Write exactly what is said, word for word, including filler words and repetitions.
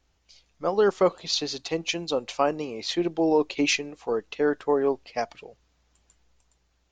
Miller focused his attentions on finding a suitable location for a territorial capital.